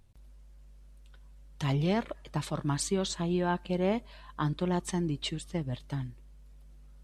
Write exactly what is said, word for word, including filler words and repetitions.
Tailer eta formazio saioak ere antolatzen dituzte bertan.